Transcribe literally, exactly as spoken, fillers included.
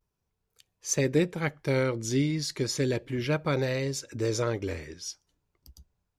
Ses détracteurs disent que c'est la plus japonaise des anglaises.